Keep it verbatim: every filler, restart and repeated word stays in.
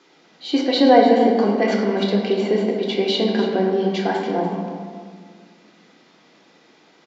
She specializes in complex commercial cases, arbitration, company and trust law.